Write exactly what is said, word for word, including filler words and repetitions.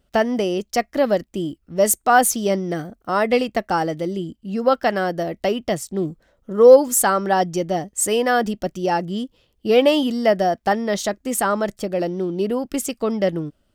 ತಂದೆ ಚಕ್ರವರ್ತಿ ವೆಸ್ಪಾಸಿಯನ್ ನ ಆಡಳಿತ ಕಾಲದಲ್ಲಿ ಯುವಕನಾದ ಟೈಟಸ್‌ನು ರೋವ್ ಸಾಮ್ರಾಜ್ಯದ ಸೇನಾಧಿಪತಿಯಾಗಿ ಎಣೆಯಿಲ್ಲದ ತನ್ನ ಶಕ್ತಿ ಸಾಮರ್ಥ್ಯಗಳನ್ನು ನಿರೂಪಿಸಿಕೊಂಡನು